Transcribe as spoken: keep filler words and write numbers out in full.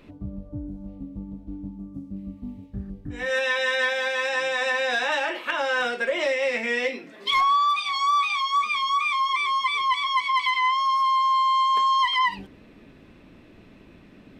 الحاضرين